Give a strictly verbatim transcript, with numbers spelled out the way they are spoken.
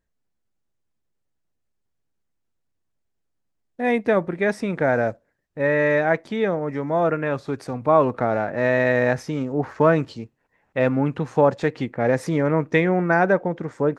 É, então, porque assim, cara, é, aqui onde eu moro, né, eu sou de São Paulo, cara, é assim, o funk é muito forte aqui, cara. É assim, eu não tenho nada contra o funk,